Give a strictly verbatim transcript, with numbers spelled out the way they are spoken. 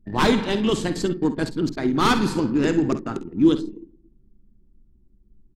white Anglo Saxon Protestants का इमाम इस वक्त जो है वो बरतानिया यूएस